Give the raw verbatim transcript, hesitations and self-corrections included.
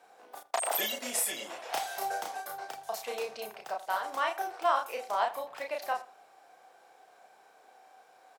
BBC. Australian team के कप्तान Michael Clarke इस बार को क्रिकेट का